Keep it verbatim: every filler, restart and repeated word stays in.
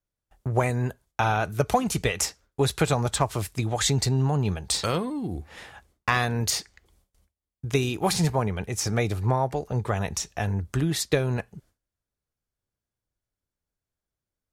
when uh, the pointy bit was put on the top of the Washington Monument. Oh. And the Washington Monument, it's made of marble and granite and bluestone